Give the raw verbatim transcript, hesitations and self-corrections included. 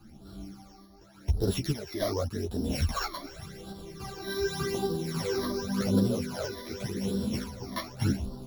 Pero sí quiero decir algo antes de terminar. Bienvenidos a